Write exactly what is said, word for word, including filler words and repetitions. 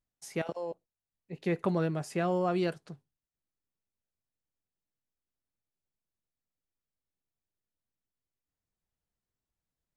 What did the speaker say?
demasiado, es que es como demasiado abierto.